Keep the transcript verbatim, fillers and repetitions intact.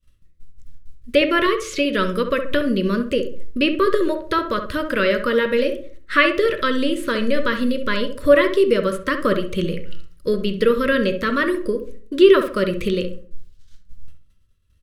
ଦେବରାଜ ଶ୍ରୀରଙ୍ଗପଟ୍ଟମ୍ ନିମନ୍ତେ ବିପଦମୁକ୍ତ ପଥ କ୍ରୟ କଲାବେଳେ ହାଇଦର ଅଲ୍ଲୀ ସୈନ୍ୟବାହିନୀ ପାଇଁ ଖୋରାକୀ ବ୍ୟବସ୍ଥା କରିଥିଲେ ଓ ବିଦ୍ରୋହର ନେତାମାନଙ୍କୁ ଗିରଫ କରିଥିଲେ।